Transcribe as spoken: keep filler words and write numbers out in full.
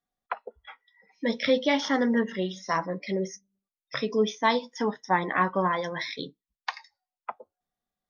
Mae creigiau Llanymddyfri isaf yn cynnwys chryglwysau, tywodfaen a gwelyau o lechi.